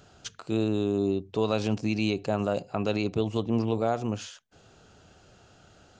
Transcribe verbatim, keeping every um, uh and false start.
que toda a gente diria que anda, andaria pelos últimos lugares, mas